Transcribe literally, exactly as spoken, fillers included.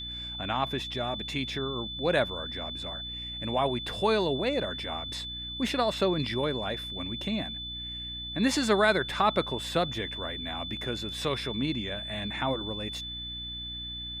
an office job, a teacher, or whatever our jobs are. And while we toil away at our jobs, we should also enjoy life when we can. And this is a rather topical subject right now because of social media and how it relates